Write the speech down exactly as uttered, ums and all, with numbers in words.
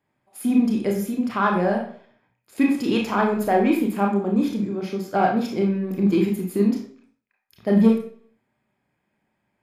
sieben Di also sieben Tage, fünf Diättage und zwei Refeeds haben, wo man nicht im Überschuss äh, nicht im im Defizit sind, dann wirkt